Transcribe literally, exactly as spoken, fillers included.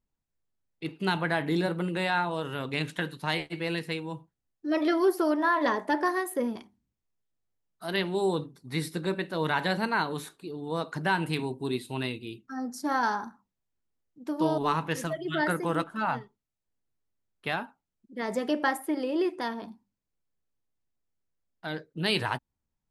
इतना बड़ा डीलर बन गया, और गैंगस्टर तो था ही पहले से ही वो। मतलब वो सोना लाता कहाँ से है? अरे वो जिस जगह पे तो राजा था ना, उसकी वो खदान थी वो पूरी सोने की। अच्छा, तो तो वो वहां पे राजा सब के पास वर्कर से को ले रखा। लेता है? क्या? राजा के पास से ले लेता है? अ, नहीं,